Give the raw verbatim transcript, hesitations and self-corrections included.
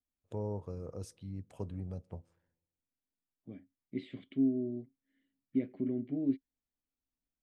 rapport euh, à ce qui est produit maintenant. Ouais. Et surtout, il y a Colombo aussi.